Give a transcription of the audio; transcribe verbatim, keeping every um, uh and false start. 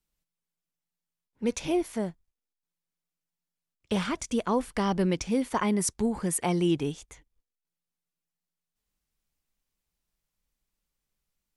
Mit Hilfe. Er hat die Aufgabe mit Hilfe eines Buches erledigt.